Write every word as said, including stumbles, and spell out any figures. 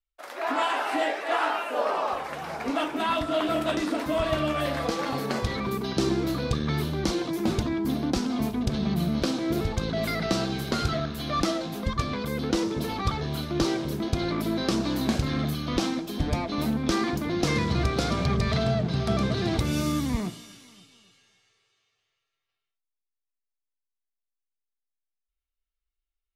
Grazie cazzo! Un applauso agli organizzatori e a Lorenzo.